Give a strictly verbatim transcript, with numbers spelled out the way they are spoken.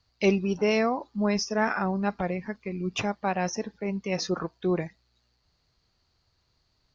El video muestra a una pareja que lucha para hacer frente a su ruptura.